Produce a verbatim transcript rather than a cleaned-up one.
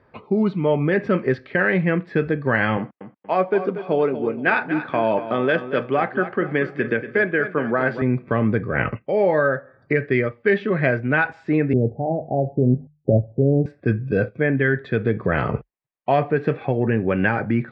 whose momentum is carrying him to the ground. Offensive holding will not be called unless the blocker prevents the defender from rising from the ground, or if the official has not seen the entire action that sends the defender to the ground. Offensive holding will not be